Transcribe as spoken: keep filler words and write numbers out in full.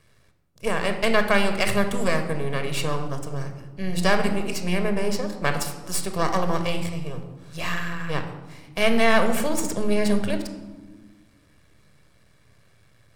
Ja, en, en daar kan je ook echt naartoe werken nu, naar die show om dat te maken. Mm. Dus daar ben ik nu iets meer mee bezig. Maar dat, dat is natuurlijk wel allemaal één geheel. Ja. ja. En uh, hoe voelt het om weer zo'n club te